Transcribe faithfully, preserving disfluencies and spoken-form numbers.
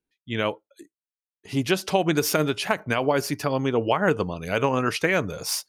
you know, he just told me to send a check. Now, why is he telling me to wire the money? I don't understand this.